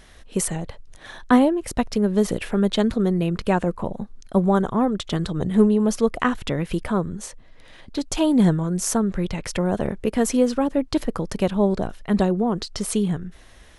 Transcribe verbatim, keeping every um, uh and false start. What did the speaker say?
he said. "I am expecting a visit from a gentleman named Gathercole, a one-armed gentleman whom you must look after if he comes. Detain him on some pretext or other, because he is rather difficult to get hold of, and I want to see him."